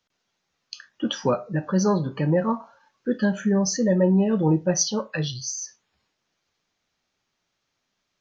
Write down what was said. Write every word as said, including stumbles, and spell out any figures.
Toutefois, la présence de caméras peut influencer la manière dont les patients agissent.